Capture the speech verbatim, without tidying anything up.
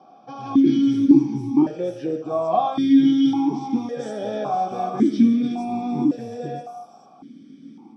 جدا